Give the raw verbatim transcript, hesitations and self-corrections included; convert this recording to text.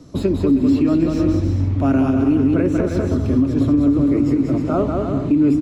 en condiciones para abrir presas, porque además eso no es lo que dice el tratado, y nuestra